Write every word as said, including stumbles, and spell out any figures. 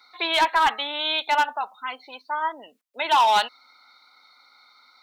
ปีอากาศดีกำลังแบบไฮซีซั่นไม่ร้อน